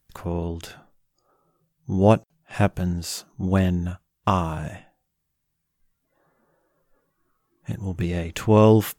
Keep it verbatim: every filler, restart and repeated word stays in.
called What Happens When I. It will be a twelve